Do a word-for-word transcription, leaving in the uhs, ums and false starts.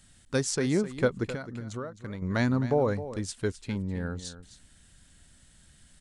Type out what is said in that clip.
They say you've kept the captain's reckoning, man and boy, these fifteen years.